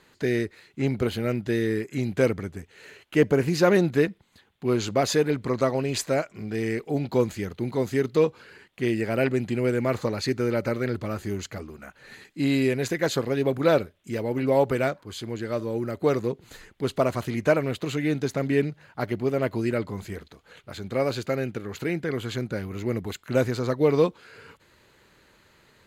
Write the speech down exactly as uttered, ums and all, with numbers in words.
este impresionante intérprete, que precisamente pues va a ser el protagonista de un concierto, un concierto que llegará el veintinueve de marzo a las siete de la tarde en el Palacio de Euskalduna. Y en este caso Radio Popular y Abao Bilbao Ópera pues hemos llegado a un acuerdo pues para facilitar a nuestros oyentes también a que puedan acudir al concierto. Las entradas están entre los treinta y los sesenta euros. Bueno, pues gracias a ese acuerdo